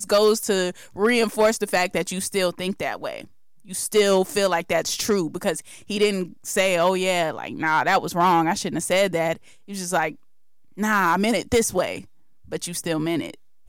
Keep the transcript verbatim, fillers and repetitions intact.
goes to reinforce the fact that you still think that way. You still feel like that's true, because he didn't say, oh yeah, like, nah, that was wrong, I shouldn't have said that. He was just like, nah, I meant it this way, but you still meant it.